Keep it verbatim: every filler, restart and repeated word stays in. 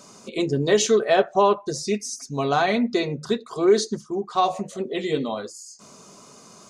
International Airport besitzt Moline den drittgrößten Flughafen von Illinois.